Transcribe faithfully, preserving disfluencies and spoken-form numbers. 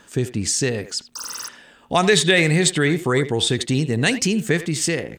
fifty-six. On this day in history, for April sixteenth, in nineteen fifty-six,